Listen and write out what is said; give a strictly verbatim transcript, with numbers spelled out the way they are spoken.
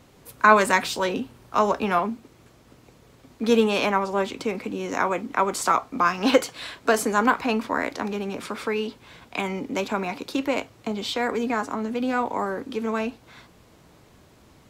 I was actually, you know, getting it and I was allergic to and could use it, I would I would stop buying it. But since I'm not paying for it, I'm getting it for free, and they told me I could keep it and just share it with you guys on the video or give it away,